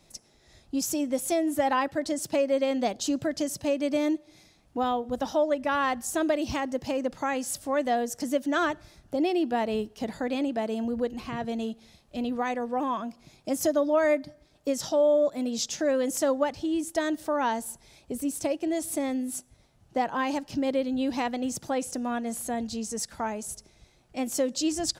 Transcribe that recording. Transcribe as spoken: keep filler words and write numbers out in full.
You see, the sins that I participated in, that you participated in, well, with a holy God, somebody had to pay the price for those, because if not, then anybody could hurt anybody, and we wouldn't have any, any right or wrong. And so the Lord is whole, and he's true. And so what he's done for us is he's taken the sins that I have committed and you have, and he's placed them on his son, Jesus Christ. And so Jesus